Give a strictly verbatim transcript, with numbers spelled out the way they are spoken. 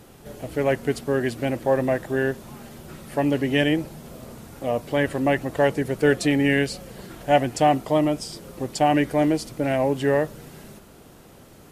I feel like Pittsburgh has been a part of my career from the beginning, uh, playing for Mike McCarthy for thirteen years, having Tom Clements or Tommy Clements, depending on how old you are,